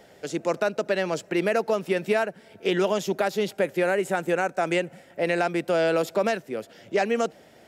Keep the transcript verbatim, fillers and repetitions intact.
Y por tanto tenemos primero concienciar y luego en su caso inspeccionar y sancionar también en el ámbito de los comercios. Y al mismo